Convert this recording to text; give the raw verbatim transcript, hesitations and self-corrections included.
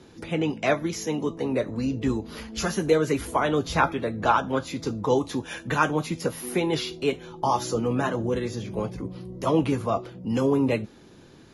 penning every single thing that we do. Trust that there is a final chapter that God wants you to go to. God wants you to finish it off. So no matter what it is that you're going through, don't give up, knowing that